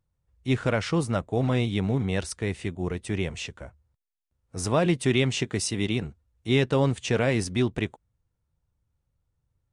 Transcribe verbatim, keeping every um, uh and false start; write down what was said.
и хорошо знакомая ему мерзкая фигура тюремщика. Звали тюремщика Северин, и это он вчера избил прик...